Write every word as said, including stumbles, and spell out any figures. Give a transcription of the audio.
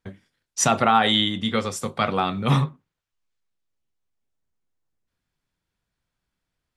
saprai di cosa sto parlando.